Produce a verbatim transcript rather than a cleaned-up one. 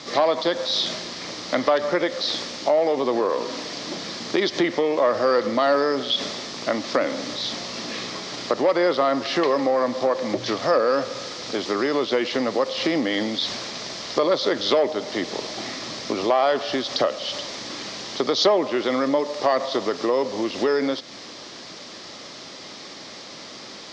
politics, and by critics all over the world. These people are her admirers and friends. But what is, I'm sure, more important to her is the realization of what she means to the less exalted people whose lives she's touched, to the soldiers in remote parts of the globe whose weariness